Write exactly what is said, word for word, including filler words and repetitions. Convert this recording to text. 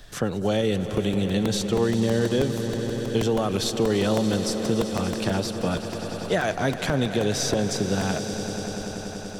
different way and putting it in a story narrative. There's a lot of story elements to the podcast, but yeah, I kind of get a sense of that